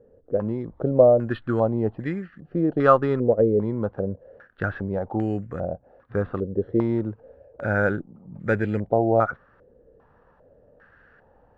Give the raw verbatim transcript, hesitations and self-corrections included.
يعني كل ما ندش ديوانية كذي في رياضيين معينين مثلا جاسم يعقوب، فيصل الدخيل، بدر المطوع،